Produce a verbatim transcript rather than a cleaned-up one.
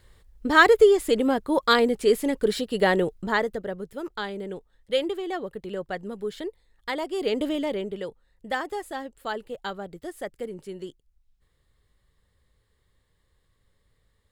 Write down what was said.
భారతీయ సినిమాకు ఆయన చేసిన కృషికి గాను భారత ప్రభుత్వం ఆయనను రెండువేల ఒకటిలో పద్మభూషణ్, అలాగే రెండువేల రెండులో దాదాసాహెబ్ ఫాల్కే అవార్డుతో సత్కరించింది.